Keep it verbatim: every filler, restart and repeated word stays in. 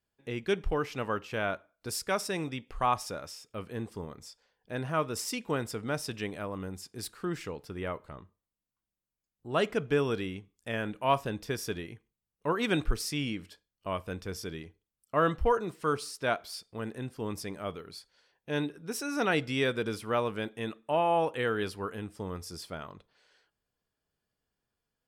a good portion of our chat discussing the process of influence and how the sequence of messaging elements is crucial to the outcome. Likability and authenticity, or even perceived authenticity, are important first steps when influencing others. And this is an idea that is relevant in all areas where influence is found.